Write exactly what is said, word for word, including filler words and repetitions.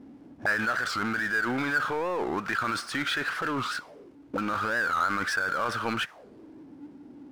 Hey, nachher sind wir in den Raum reingekommen und ich habe ein Zeug geschickt voraus. Und nachher haben wir gesagt, also komm,